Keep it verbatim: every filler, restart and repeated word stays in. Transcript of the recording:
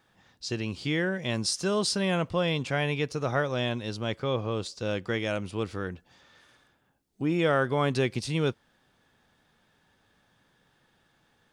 Sitting here and still sitting on a plane trying to get to the Heartland is my co-host, uh, Greg Adams Woodford. We are going to continue with